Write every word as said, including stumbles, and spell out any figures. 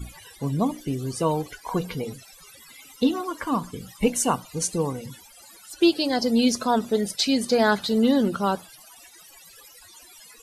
will not be resolved quickly. Emma McCarthy picks up the story. Speaking at a news conference Tuesday afternoon, Carter